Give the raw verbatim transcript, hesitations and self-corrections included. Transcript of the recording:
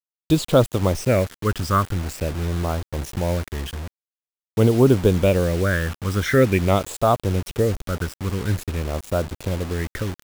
distrust of myself, which has often beset me in life on small occasions, when it would have been better away, was assuredly not stopped in its growth by this little incident outside the Canterbury coach.